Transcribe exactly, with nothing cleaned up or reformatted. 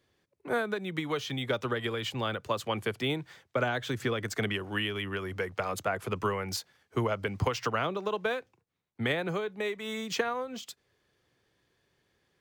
eh, then you'd be wishing you got the regulation line at plus one fifteen. But I actually feel like it's going to be a really, really big bounce back for the Bruins, who have been pushed around a little bit. Manhood maybe challenged.